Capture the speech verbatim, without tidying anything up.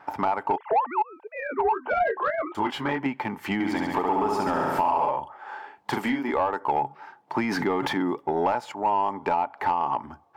mathematical and or diagrams, which may be confusing for the listener to follow. To view the article, please go to less wrong dot com.